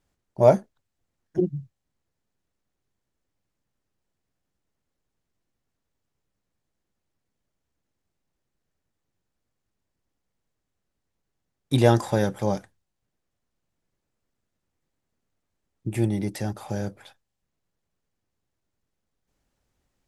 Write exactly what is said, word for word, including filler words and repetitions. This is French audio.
Ouais. Il est incroyable, ouais. Dune, il était incroyable.